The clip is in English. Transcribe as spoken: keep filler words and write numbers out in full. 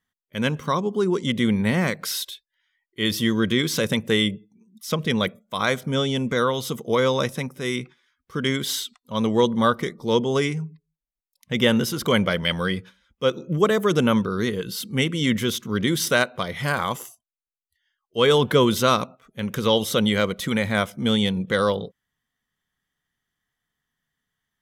And then probably what you do next is you reduce, I think they, something like five million barrels of oil, I think they produce on the world market globally. Again, this is going by memory, but whatever the number is, maybe you just reduce that by half. Oil goes up, and because all of a sudden you have a two and a half million barrel